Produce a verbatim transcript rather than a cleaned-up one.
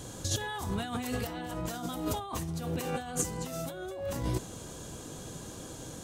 Chão é um regato, é uma morte, é um pedaço de pão.